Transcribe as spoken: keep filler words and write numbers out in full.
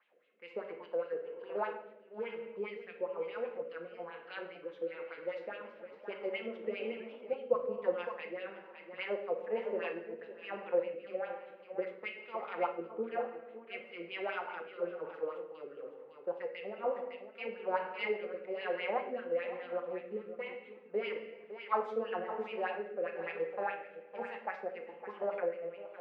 تسمع تكون واحد igual, uno piensa como yo, también un atlántico sobre la cabeza, que tenemos que ir un poquito más allá de lo que ofrece la Diputación Provincial respecto a la cultura que se lleva a cabo en nuestros pueblos. Entonces tenemos que durante lo que queda de hoy, de año dos mil quince, ver cuáles son las novedades para realizar ese paso ejecutivo.